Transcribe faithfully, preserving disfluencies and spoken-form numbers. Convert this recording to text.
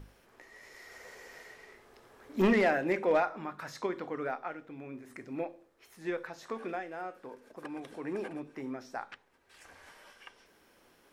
犬や猫は、まあ、賢いところがあると思うんですけども、羊は賢くないなと子供心に思っていました。